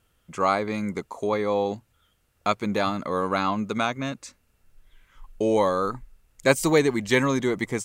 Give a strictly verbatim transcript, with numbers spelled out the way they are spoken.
driving the coil up and down or around the magnet, or that's the way that we generally do it, because